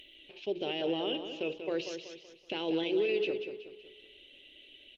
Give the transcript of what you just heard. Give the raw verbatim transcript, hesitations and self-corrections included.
Dialogue, so of course foul language or